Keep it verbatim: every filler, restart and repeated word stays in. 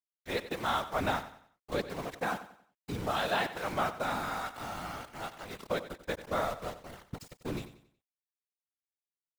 בעצם ההבנה או בעצם המקטע, היא מעלה את רמת היכולת לצאת בסיכונים.